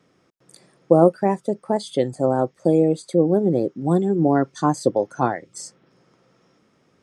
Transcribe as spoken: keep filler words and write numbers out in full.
Well-crafted questions allow players to eliminate one or more possible cards.